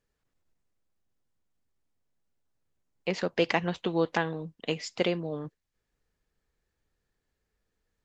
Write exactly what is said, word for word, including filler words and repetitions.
Eso, Pecas no estuvo tan extremo.